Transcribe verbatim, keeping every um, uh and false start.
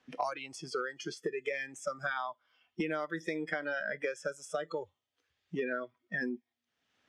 audiences are interested again somehow. You know, everything kind of, I guess, has a cycle, you know, and